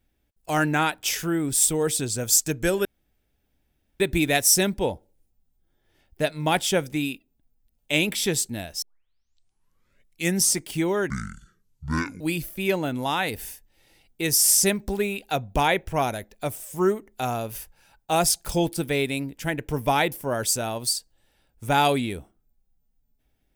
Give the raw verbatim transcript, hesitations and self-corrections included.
are not true sources of stability. Could it be that simple? That much of the anxiousness, insecurity that we feel in life is simply a byproduct, a fruit of us cultivating, trying to provide for ourselves value.